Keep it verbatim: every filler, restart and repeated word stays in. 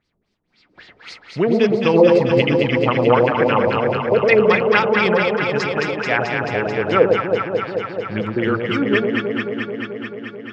Wind and solar continue to become more economical, but they might not be enough to displace gas and chemical goods. Nuclear fusion